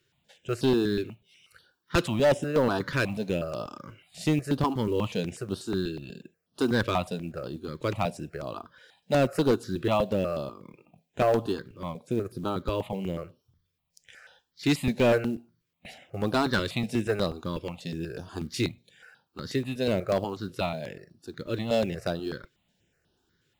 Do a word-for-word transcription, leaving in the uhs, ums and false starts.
就是它主要是用来看这个薪资通膨螺旋是不是正在发生的一个观察指标啦。那这个指标的高点啊、哦，这个指标的高峰呢，其实跟我们刚刚讲的薪资增长的高峰其实很近。那薪资增长高峰是在这个二零二二年三月。